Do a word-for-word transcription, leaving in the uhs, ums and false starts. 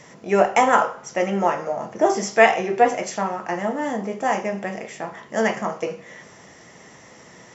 you will end up spending more and more because you spread you press extra mah !aiya! never mind later I go and press extra you know that kind of thing